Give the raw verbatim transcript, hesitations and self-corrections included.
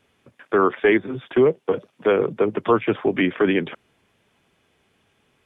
there are phases to it, but the, the, the purchase will be for the entire